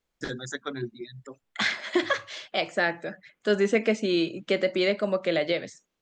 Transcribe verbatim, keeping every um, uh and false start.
Se mece con el viento. Exacto. Entonces dice que si, que te pide como que la lleves.